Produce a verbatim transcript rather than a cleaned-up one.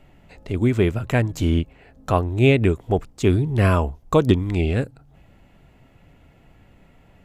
thì quý vị và các anh chị còn nghe được một chữ nào có định nghĩa?